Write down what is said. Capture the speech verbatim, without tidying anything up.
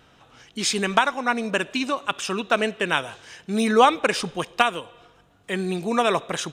Y, sin embargo, no han invertido absolutamente nada, ni lo han presupuestado en ninguno de los presupuestos.